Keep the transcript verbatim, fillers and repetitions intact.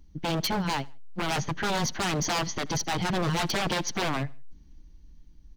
being too high, whereas the Prius Prime solves that despite having a high tailgate spoiler.